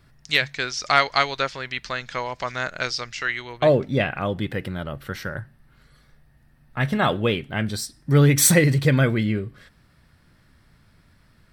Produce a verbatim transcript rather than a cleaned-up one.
Yeah, because I, I will definitely be playing co-op on that, as I'm sure you will be. Oh, yeah, I'll be picking that up for sure. I cannot wait. I'm just really excited to get my Wii U.